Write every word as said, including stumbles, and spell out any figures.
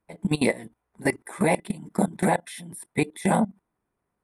Admire the cracking contraptions picture.